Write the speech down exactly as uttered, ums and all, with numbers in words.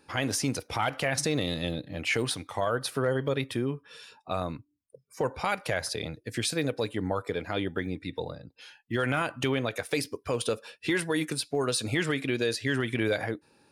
behind the scenes of podcasting and, and, and show some cards for everybody too. Um, for podcasting, if you're setting up like your market and how you're bringing people in, you're not doing like a Facebook post of here's where you can support us and here's where you can do this, here's where you can do that.